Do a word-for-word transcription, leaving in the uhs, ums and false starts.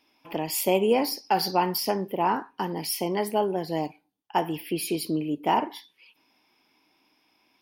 Altres sèries es van centrar en escenes del desert, edificis militars i...